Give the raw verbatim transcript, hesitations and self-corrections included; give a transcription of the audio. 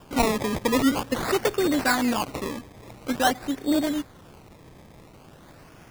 policies, but isn't specifically designed not to. Is that nudity?